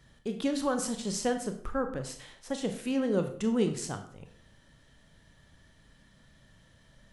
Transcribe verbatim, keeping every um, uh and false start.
It gives one such a sense of purpose, such a feeling of doing something.